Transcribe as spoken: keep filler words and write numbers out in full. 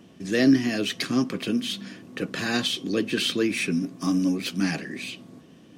then has competence to pass legislation on those matters.